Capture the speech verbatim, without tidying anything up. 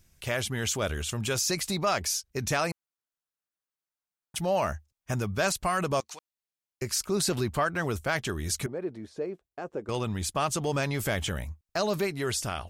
Cashmere sweaters from just sixty bucks. Italian much more. And the best part about exclusively partner with factories committed to safe, ethical, and responsible manufacturing. Elevate your style